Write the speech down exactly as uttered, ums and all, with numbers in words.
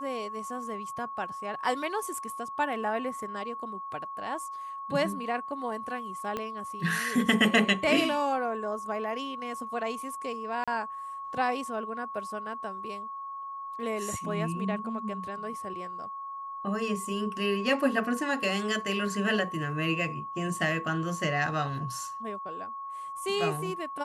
de, de esas de vista parcial, al menos es que estás para el lado del escenario como para atrás, puedes Ujú. mirar cómo entran y salen así, este, Taylor o los bailarines o por ahí si es que iba Travis o alguna persona también, le, les podías Sí. mirar como que entrando y saliendo. Oye, sí, increíble. Ya, pues la próxima que venga Taylor Swift a Latinoamérica, que quién sabe cuándo será, vamos. Ay, ojalá. Sí, sí, Vamos. de